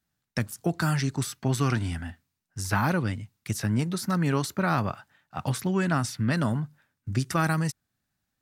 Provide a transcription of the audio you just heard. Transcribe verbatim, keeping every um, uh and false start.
tak v okamžiku spozornieme. Zároveň, keď sa niekto s nami rozpráva a oslovuje nás menom, vytvárame